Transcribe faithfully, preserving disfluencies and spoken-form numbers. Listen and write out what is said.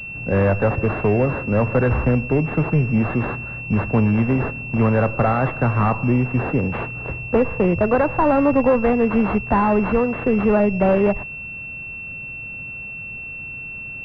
é, até as pessoas, né, oferecendo todos os seus serviços disponíveis de maneira prática, rápida e eficiente. Perfeito. Agora falando do governo digital, de onde surgiu a ideia